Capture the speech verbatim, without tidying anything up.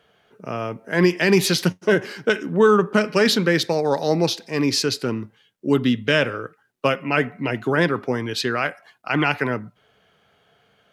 Uh, any any system, we're at a place in baseball where almost any system would be better. But my my grander point is here, I, I'm not going to